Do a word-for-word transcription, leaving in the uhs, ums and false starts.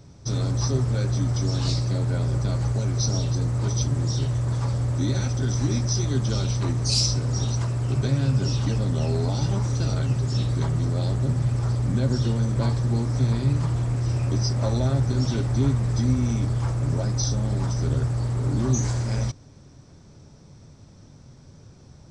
I'm so glad you joined me to count down the top twenty songs in Christian music. The Afters lead singer Josh Hayden says the band has given a lot of time to make their new album, Never Going Back to OK. It's allowed them to dig deep and write songs that are really passionate.